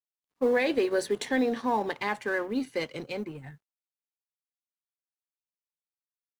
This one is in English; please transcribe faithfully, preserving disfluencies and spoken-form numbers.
Huravi was returning home after a refit in India.